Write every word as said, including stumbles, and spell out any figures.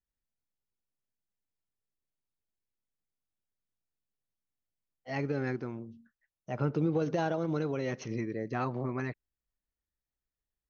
একদম একদম। এখন তুমি বলতে আর আমার মনে পড়ে যাচ্ছে ধীরে ধীরে, যাও মানে